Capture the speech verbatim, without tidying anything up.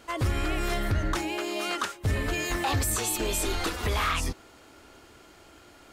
M six Musique Black.